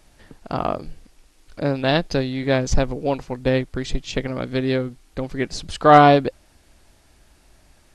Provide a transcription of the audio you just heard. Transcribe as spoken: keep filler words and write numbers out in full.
Um, other than that, uh, you guys have a wonderful day. Appreciate you checking out my video. Don't forget to subscribe.